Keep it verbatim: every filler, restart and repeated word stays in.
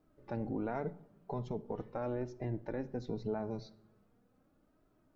Rectangular con soportales en tres de sus lados.